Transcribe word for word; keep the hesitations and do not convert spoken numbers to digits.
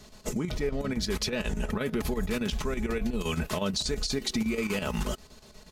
Weekday mornings at ten, right before Dennis Prager at noon on six sixty A M.